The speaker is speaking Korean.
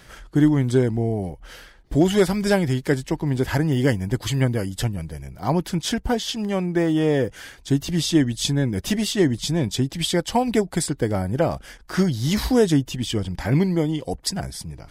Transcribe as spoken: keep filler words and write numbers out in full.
그리고 이제 뭐 보수의 삼 대장이 되기까지 조금 이제 다른 얘기가 있는데 구십 년대와 이천 년대는 아무튼 칠, 팔십 년대의 제이티비씨의 위치는 티비씨의 위치는 제이티비씨가 처음 개국했을 때가 아니라 그 이후의 제이티비씨와 좀 닮은 면이 없진 않습니다.